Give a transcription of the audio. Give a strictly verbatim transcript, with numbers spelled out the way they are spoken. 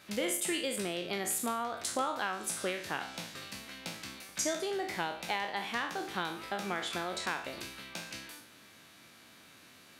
This treat is made in a small twelve ounce clear cup. Tilting the cup, add a half a pump of marshmallow topping.